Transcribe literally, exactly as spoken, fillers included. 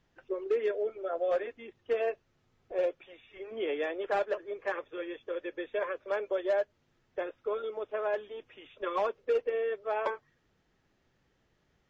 جمله اون مواردی است که پیشینیه، یعنی قبل از این که افزایش داده بشه حتما باید دستگاه متولی پیشنهاد بده و